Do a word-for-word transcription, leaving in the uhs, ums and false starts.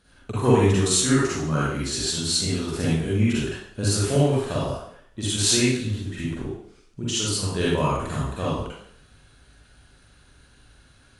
According to a spiritual mode of existence, into the thing immuted, as the form of colour is received into the pupil, which does not thereby become coloured.